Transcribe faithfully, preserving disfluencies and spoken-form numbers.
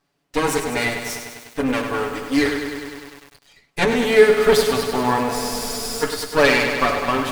designates the number of the year. In the year Chris was born, are displayed by the lunch